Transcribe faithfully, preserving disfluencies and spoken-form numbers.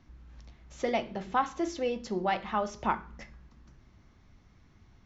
select the fastest way to White House Park